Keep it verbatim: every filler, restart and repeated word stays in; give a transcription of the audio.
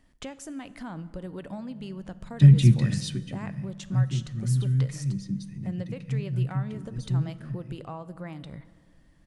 Jackson might come, but it would only be with a part Don't of his force, that away. which marched the swiftest, and the victory of the Army of the Potomac would be all the grander.